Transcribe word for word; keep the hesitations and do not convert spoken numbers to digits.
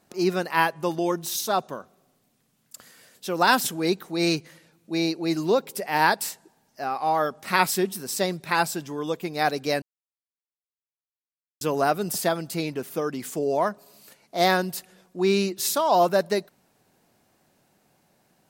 even at the Lord's Supper. So last week we we we looked at uh, our passage, the same passage we're looking at again, eleven, seventeen to thirty-four, and we saw that the